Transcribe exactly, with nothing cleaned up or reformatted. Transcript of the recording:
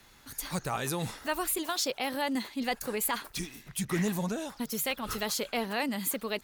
Oh, t'as raison. Va voir Sylvain chez Air Run, il va te trouver ça. Tu, tu connais le vendeur ? Bah, tu sais, quand tu vas chez Air Run, c'est pour être